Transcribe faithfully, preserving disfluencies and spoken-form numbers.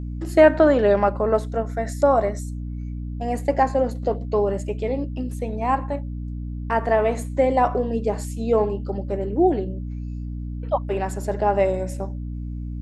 cierto dilema con los profesores, en este caso los doctores, que quieren enseñarte a través de la humillación y como que del bullying. ¿Qué opinas acerca de eso?